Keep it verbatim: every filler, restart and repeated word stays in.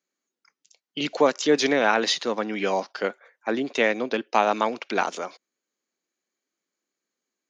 Il quartier generale si trova a New York, all'interno del Paramount Plaza.